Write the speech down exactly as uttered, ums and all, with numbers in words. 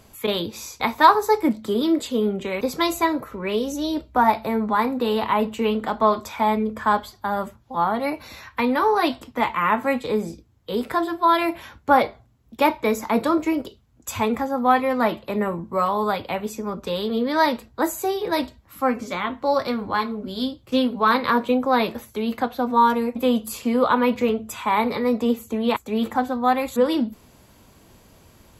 face. I thought it was like a game changer. This might sound crazy, but in one day I drink about ten cups of water. I know like the average is eight cups of water, but get this, I don't drink ten cups of water like in a row like every single day. Maybe like, let's say like for example, in one week, day one, I'll drink like three cups of water. Day two, I might drink ten, and then day three, three cups of water. It's really